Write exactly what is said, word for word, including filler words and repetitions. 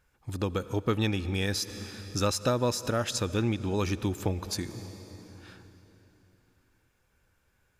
V dobe opevnených miest zastával strážca veľmi dôležitú funkciu.